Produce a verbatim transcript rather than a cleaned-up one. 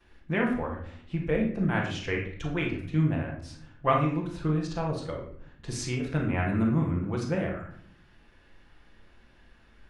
Therefore he begged the magistrate to wait a few minutes while he looked through his telescope to see if the Man in the Moon was there.